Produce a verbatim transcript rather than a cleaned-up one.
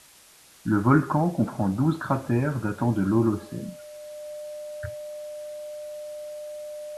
Le volcan comprend douze cratères datant de l'Holocène.